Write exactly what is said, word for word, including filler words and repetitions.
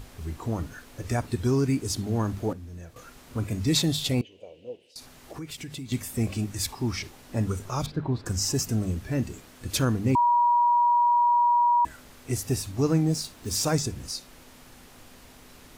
every corner. Adaptability is more important than ever. When conditions change without notice, quick strategic thinking is crucial. And with obstacles consistently impending, determination. It's this willingness, decisiveness,